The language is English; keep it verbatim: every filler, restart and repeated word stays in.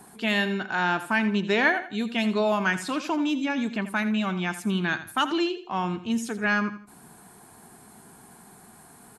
You can uh, find me there. You can go on my social media. You can find me on Yasmina Fadli on Instagram.